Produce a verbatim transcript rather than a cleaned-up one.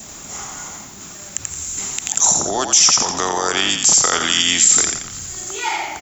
хочешь поговорить с алисой